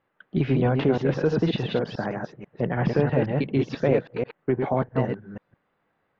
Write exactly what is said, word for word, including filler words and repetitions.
If you notice a suspicious website, then are certain it is fake, report them.